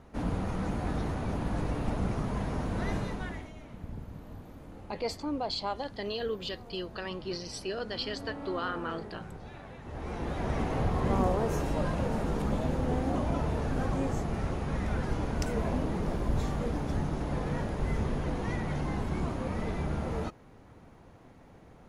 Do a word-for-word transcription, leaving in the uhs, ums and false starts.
Aquesta ambaixada tenia l'objectiu que la Inquisició deixés d'actuar a Malta.